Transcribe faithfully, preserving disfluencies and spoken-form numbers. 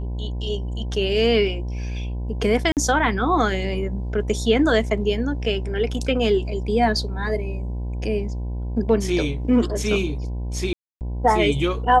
y, y, y qué, y qué defensora, ¿no? Eh, protegiendo, defendiendo que, que no le quiten el, el día a su madre, que es bonito. Sí, sí, sí, sí, yo...